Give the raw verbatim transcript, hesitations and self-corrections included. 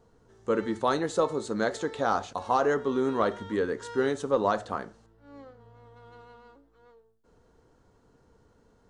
But if you find yourself with some extra cash, a hot air balloon ride could be the experience of a lifetime.